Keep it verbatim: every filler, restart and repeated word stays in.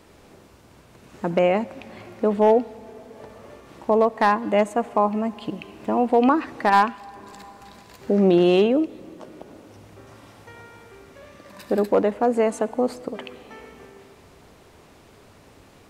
aberta, eu vou colocar dessa forma aqui. Então, eu vou marcar o meio para eu poder fazer essa costura.